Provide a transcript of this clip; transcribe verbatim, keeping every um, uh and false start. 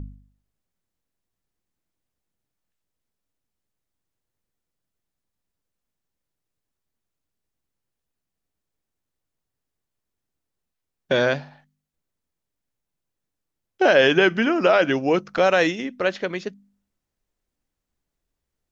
É. É, ele é bilionário. O outro cara aí praticamente